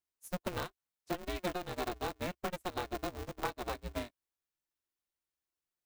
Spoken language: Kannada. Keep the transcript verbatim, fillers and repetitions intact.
ಸುಗುಣ ಚಂಡೀಗಢ ನಗರದ ಬೇರ್ಪಡಿಸಲಾಗದ ಒಂದು ಭಾಗವಾಗಿದೆ.